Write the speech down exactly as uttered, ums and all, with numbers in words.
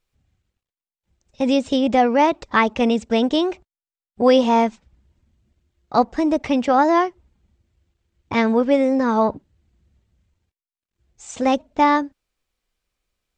Did you see the red icon is blinking? We have opened the controller and we will now select the